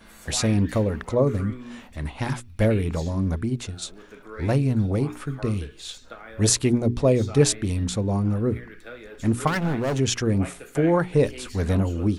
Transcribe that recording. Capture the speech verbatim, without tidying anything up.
Their sand-colored clothing, and half buried along the beaches, lay in wait for days, risking the play of disc beams along the route, and finally registering four hits within a week.